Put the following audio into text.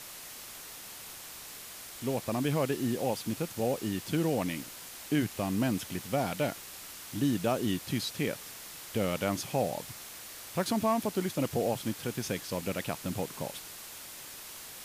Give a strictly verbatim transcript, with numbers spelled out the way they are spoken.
Låtarna vi hörde i avsnittet var i turordning: Utan mänskligt värde, Lida i tysthet, Dödens hav. Tack som fan för att du lyssnade på avsnitt trettiosex av Döda katten podcast.